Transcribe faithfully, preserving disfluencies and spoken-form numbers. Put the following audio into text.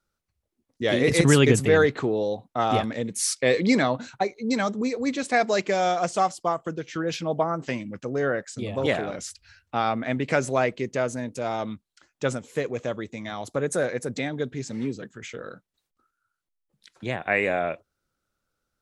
Yeah, it's, it's really good. It's theme. Very cool. Um, yeah. And it's, uh, you know, I, you know, we, we just have like a, a soft spot for the traditional Bond theme with the lyrics and yeah. the vocalist. Yeah. Um, and because like it doesn't, um, doesn't fit with everything else, but it's a, it's a damn good piece of music for sure. Yeah. I, uh,